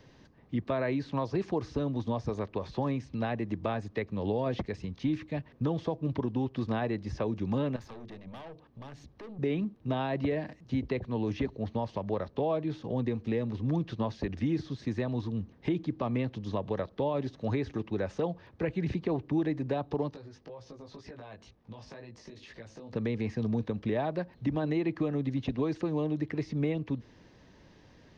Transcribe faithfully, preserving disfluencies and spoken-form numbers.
E para isso nós reforçamos nossas atuações na área de base tecnológica, científica, não só com produtos na área de saúde humana, saúde animal, mas também na área de tecnologia com os nossos laboratórios, onde ampliamos muitos nossos serviços, fizemos um reequipamento dos laboratórios com reestruturação para que ele fique à altura de dar prontas respostas à sociedade. Nossa área de certificação também vem sendo muito ampliada, de maneira que o ano de vinte e dois foi um ano de crescimento.